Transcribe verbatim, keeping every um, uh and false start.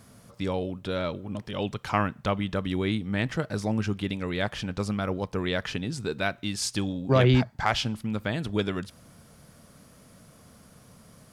The old, uh, well, not the old, the current W W E mantra, as long as you're getting a reaction, it doesn't matter what the reaction is, that that is still right. you know, pa- passion from the fans, whether it's